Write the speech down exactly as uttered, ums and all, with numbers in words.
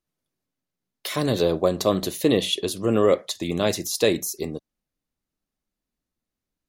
Canada went on to finish as runner-up to the United States in the